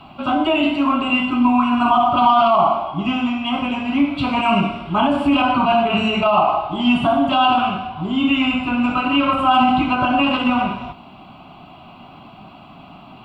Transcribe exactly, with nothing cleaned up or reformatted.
സഞ്ചരിച്ചുകൊണ്ടിരിക്കുന്നു എന്ന് മാത്രമാണ് ഇതിൽ നിന്ന് ഏതൊരു നിരീക്ഷകനും മനസ്സിലാക്കുവാൻ കഴിയുക. ഈ സഞ്ചാരം നീതിയിൽ ചെന്ന് പര്യവസാനിക്കുക തന്നെ ചെയ്യും.